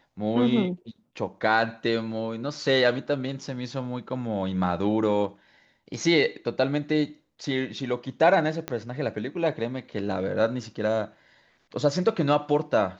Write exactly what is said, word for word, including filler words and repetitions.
muy Ujú. chocante, muy, no sé, a mí también se me hizo muy como inmaduro. Y sí, totalmente, si, si lo quitaran a ese personaje de la película, créeme que la verdad ni siquiera, o sea, siento que no aporta